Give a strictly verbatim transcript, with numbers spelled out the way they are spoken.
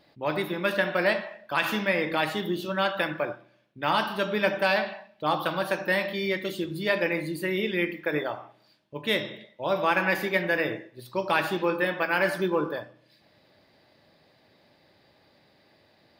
बहुत ही famous temple है काशी में, ये काशी विश्वनाथ टेम्पल। नाथ जब भी लगता है तो आप समझ सकते हैं कि ये तो शिव जी या गणेश जी से ही रिलेटेड करेगा। ओके, और वाराणसी के अंदर है, जिसको काशी बोलते हैं, बनारस भी बोलते हैं।